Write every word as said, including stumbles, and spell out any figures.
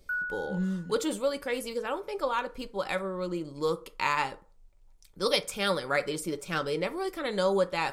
mm. which was really crazy because I don't think a lot of people ever really look at they look at talent, right? They just see the talent, but they never really kind of know what that